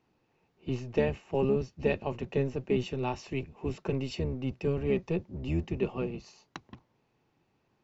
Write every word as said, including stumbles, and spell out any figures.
His death follows that of the cancer patient last week, whose condition deteriorated due to the haze.